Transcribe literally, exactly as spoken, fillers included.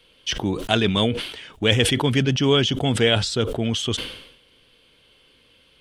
alemão. O R F I Convida de hoje conversa com o sociólogo